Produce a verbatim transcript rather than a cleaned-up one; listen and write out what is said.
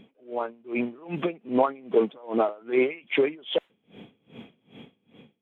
cuando irrumpen no han encontrado nada. De hecho, ellos saben